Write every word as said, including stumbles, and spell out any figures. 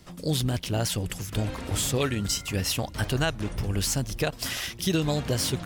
onze matelas se retrouvent donc au sol, une situation intenable pour le syndicat qui demande à ce que